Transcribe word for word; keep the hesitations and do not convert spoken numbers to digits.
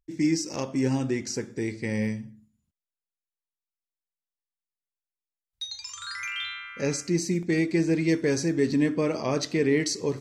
Fees आप यहां देख सकते हैं। एस टी सी पे के जरिए पैसे भेजने पर आज के रेट्स और